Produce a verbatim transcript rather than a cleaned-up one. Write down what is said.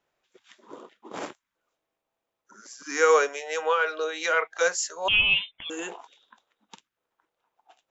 сделай минимальную яркость лампы